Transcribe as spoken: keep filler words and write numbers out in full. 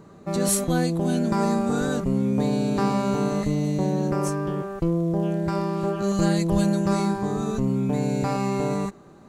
just like when we would meet, like when we would meet.